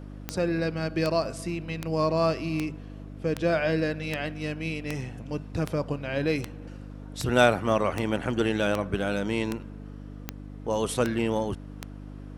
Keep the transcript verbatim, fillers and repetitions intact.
سلم برأسي من ورائي فجعلني عن يمينه متفق عليه. بسم الله الرحمن الرحيم. الحمد لله رب العالمين، وأصلي وأصلي